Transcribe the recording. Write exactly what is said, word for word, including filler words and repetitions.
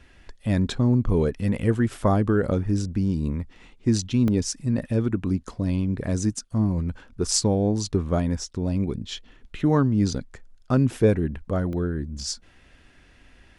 and tone poet in every fiber of his being, his genius inevitably claimed as its own the soul's divinest language, pure music, unfettered by words.